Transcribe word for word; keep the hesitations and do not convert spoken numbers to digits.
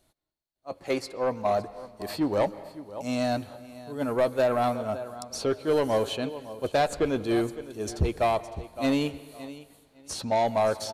a paste or a mud, if you will, and we're going to rub that around in a circular motion. What that's going to do is take off any small marks